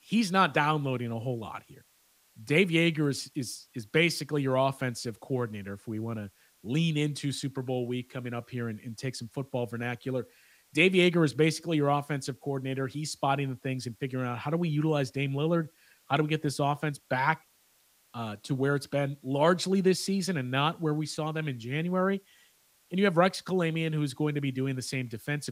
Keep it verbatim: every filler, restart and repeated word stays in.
he's not downloading a whole lot here. Dave Yeager is is is basically your offensive coordinator if we want to lean into Super Bowl week coming up here and, and take some football vernacular. Dave Yeager is basically your offensive coordinator. He's spotting the things and figuring out how do we utilize Dame Lillard? How do we get this offense back uh, to where it's been largely this season and not where we saw them in January? And you have Rex Kalamian, who's going to be doing the same defensive